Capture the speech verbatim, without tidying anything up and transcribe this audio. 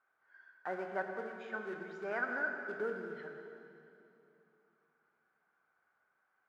avec la production de luzerne et d'olives.